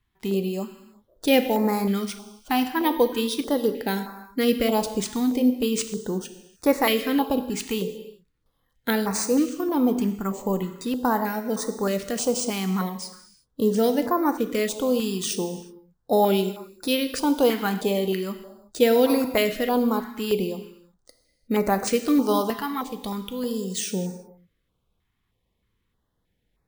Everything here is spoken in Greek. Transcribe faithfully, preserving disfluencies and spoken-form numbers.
και επομένως θα είχαν αποτύχει τελικά να υπερασπιστούν την πίστη τους και θα είχαν απελπιστεί. Αλλά σύμφωνα με την προφορική παράδοση που έφτασε σε εμάς, οι δώδεκα μαθητές του Ιησού όλοι κήρυξαν το Ευαγγέλιο και όλοι υπέφεραν μαρτύριο. Μεταξύ των δώδεκα μαθητών του Ιησού